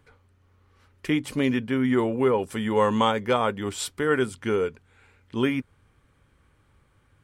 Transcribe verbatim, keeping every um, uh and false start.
Teach me to do your will, for you are my God. Your Spirit is good. Lead